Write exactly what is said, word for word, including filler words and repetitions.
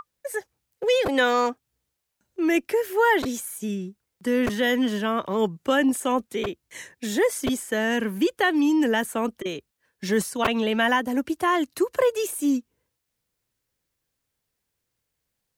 Oui ou non? Mais que vois-je ici? De jeunes gens en bonne santé. Je suis sœur Vitamine la santé. Je soigne les malades à l'hôpital tout près d'ici.